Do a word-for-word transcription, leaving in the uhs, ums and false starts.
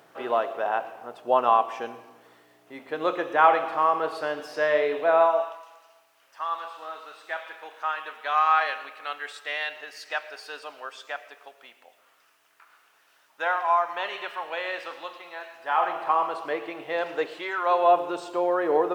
be like that. That's one option. You can look at doubting Thomas and say, well, Thomas was a skeptical kind of guy, and we can understand his skepticism. We're skeptical people. There are many different ways of looking at doubting Thomas, making him the hero of the story or the